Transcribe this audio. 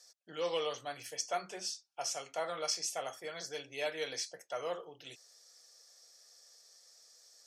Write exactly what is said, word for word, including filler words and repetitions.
Luego los manifestantes asaltaron las instalaciones del diario El Espectador utilizando